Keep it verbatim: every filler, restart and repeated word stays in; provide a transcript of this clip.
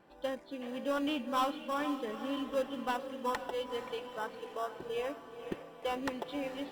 Touching. We don't need mouse pointer. He'll go to basketball player and take basketball player. Then he'll change his